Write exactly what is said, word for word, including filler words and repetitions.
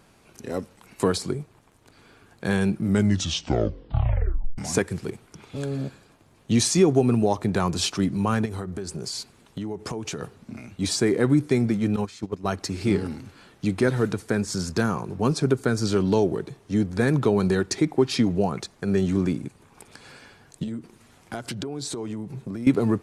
Yep. Firstly. And men need to stop. Secondly, mm. you see a woman walking down the street minding her business. You approach her. Mm. You say everything that you know she would like to hear. Mm. You get her defenses down. Once her defenses are lowered, you then go in there, take what you want, and then you leave. You, after doing so, you leave and repeat.